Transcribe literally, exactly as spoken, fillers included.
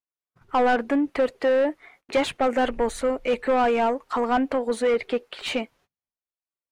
Алардын төртөө жаш балдар болсо, экөө аял, калган тогузу эркек киши.